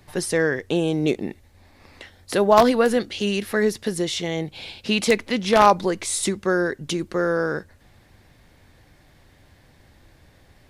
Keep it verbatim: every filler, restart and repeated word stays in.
officer in Newton. So while he wasn't paid for his position, he took the job like super duper